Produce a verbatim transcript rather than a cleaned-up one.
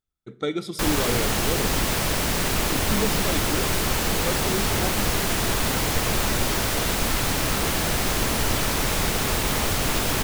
Pega seu celular agora, o que você vai ver é basicamente uma